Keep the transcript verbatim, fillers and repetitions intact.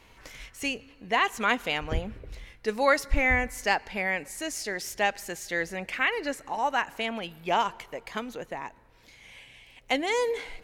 See, that's my family. Divorced parents, step-parents, sisters, stepsisters, and kind of just all that family yuck that comes with that. And then